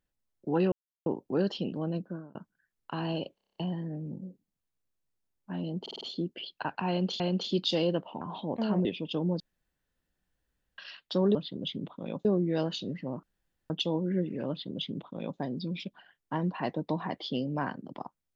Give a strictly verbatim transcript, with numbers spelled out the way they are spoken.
我有我有挺多那个 I N I N T P I I N T I N T J 的朋友，然后他们比嗯如说周末周六什么什么朋友，又约了什么什么，周日约了什么什么朋友，反正就是安排的都还挺满的吧。